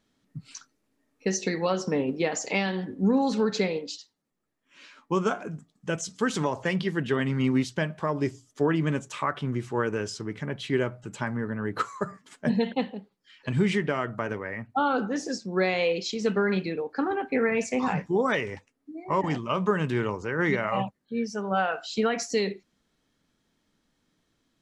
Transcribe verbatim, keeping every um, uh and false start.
History was made, yes, and rules were changed. Well, that, that's, first of all, thank you for joining me. We spent probably forty minutes talking before this, so we kind of chewed up the time we were going to record. And who's your dog, by the way? Oh, this is Ray. She's a Bernedoodle. Come on up here, Ray. Say oh, hi. Boy. Yeah. Oh, we love Bernedoodles. There we yeah, go. She's a love. She likes to